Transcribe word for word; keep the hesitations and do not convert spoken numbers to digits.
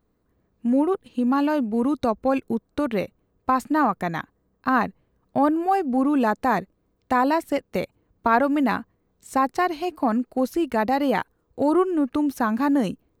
ᱢᱩᱲᱩᱫ ᱦᱤᱢᱟᱞᱚᱭ ᱵᱩᱨᱩ ᱛᱚᱯᱚᱞ ᱩᱛᱛᱚᱨ ᱨᱮ ᱯᱟᱥᱱᱟᱣ ᱟᱠᱟᱱᱟ ᱟᱨ ᱚᱱᱢᱚᱭ ᱵᱩᱨᱩ ᱞᱟᱛᱟᱨ ᱛᱟᱞᱟ ᱥᱮᱫᱛᱮ ᱯᱟᱨᱚᱢ ᱮᱱᱟ ᱥᱟᱪᱟᱨᱦᱮ ᱠᱷᱚᱱ ᱠᱳᱥᱤ ᱜᱟᱰᱟ ᱨᱮᱭᱟᱜ ᱚᱨᱩᱱ ᱧᱩᱛᱩᱢ ᱥᱟᱸᱜᱷᱟ ᱱᱟᱹᱭ